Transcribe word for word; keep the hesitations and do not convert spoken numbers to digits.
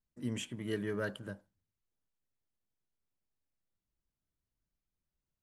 iyiymiş gibi geliyor belki de.